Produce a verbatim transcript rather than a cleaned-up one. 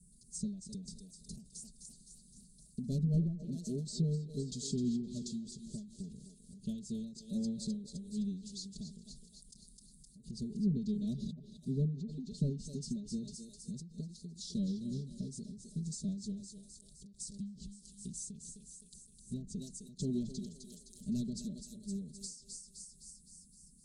selected text. And by the way, I'm also going to show you how to use the prompt builder. Okay, so that's also a really interesting topic. Okay, so what we're going to do now, we want to just place this method as a function show, we're going to place it as synthesizer.speak async. That's it, that's all we have to do. And now guess what? It works.